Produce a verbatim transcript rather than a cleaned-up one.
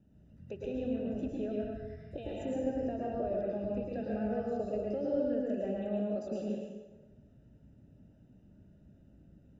pequeño municipio eh, ha sido afectado por el conflicto armado, sobre todo desde el año dos mil.